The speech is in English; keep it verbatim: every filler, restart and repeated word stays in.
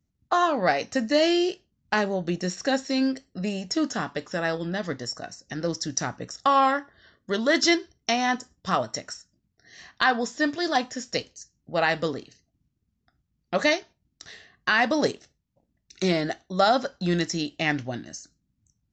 All right, today I will be discussing the two topics that I will never discuss, and those two topics are religion and politics. I will simply like to state what I believe. Okay? I believe in love, unity, and oneness.